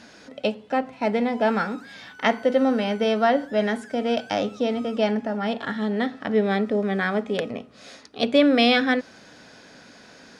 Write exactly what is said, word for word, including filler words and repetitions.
එක්කත් හැදෙන ගමන් ඇත්තටම මේ දේවල් වෙනස් කරේ ඇයි කියන එක ගැන තමයි අහන්න අභිමාන්ට උවමනාව තියෙන්නේ. ඉතින් මේ අහන්න